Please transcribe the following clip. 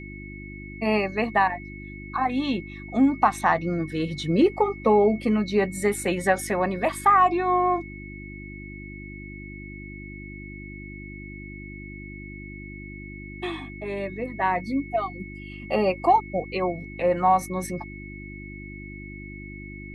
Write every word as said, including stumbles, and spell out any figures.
É verdade. Aí, um passarinho verde me contou que no dia dezesseis é o seu aniversário. É verdade. Então, é, como eu, é, nós nos